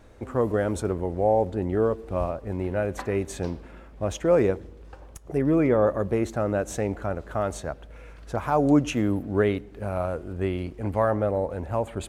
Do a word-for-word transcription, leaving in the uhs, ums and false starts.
Programs that have evolved in Europe, uh, in the United States, and Australia, they really are, are based on that same kind of concept. So how would you rate uh, the environmental and health response